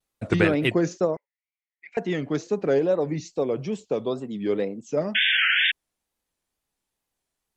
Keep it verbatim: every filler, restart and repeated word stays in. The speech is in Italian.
io in questo, infatti io in questo trailer ho visto la giusta dose di violenza